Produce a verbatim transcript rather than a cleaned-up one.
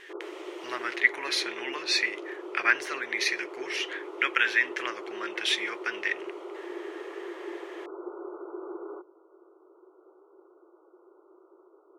La matrícula s'anul·la si, abans de l'inici de curs, no presenta la documentació pendent.